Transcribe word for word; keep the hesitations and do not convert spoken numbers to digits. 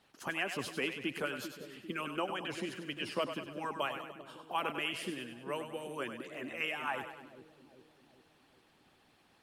financial space because, you know, no industry is going to be disrupted more by automation and robo and, and A I